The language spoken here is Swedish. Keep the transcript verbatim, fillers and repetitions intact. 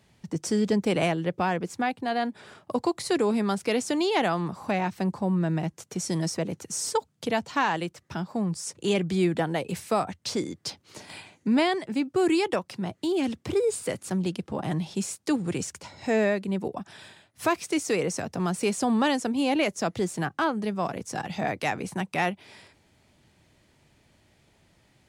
attityden till äldre på arbetsmarknaden och också då hur man ska resonera om chefen kommer med ett till synes väldigt sockrat härligt pensionserbjudande i förtid. Men vi börjar dock med elpriset som ligger på en historiskt hög nivå. Faktiskt så är det så att om man ser sommaren som helhet så har priserna aldrig varit så här höga. Vi snackar